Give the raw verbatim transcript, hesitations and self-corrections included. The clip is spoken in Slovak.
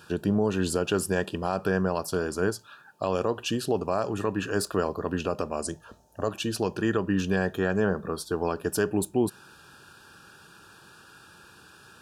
že ty môžeš začať s nejakým há té em el a cé es es, ale rok číslo dva už robíš es kú el, robíš databázy. Rok číslo tri robíš nejaké, ja neviem proste, voľaké C plus plus.